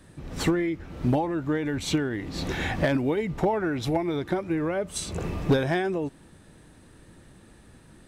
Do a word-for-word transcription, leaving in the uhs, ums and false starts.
three Motor Grader series. And Wade Porter is one of the company reps that handles